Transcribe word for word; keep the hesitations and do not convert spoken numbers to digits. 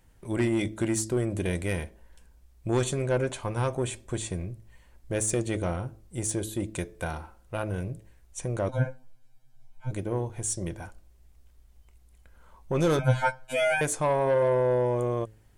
우리 그리스도인들에게 무엇인가를 전하고 싶으신 메시지가 있을 수 있겠다라는 생각을 하기도 했습니다. 오늘은 학계에서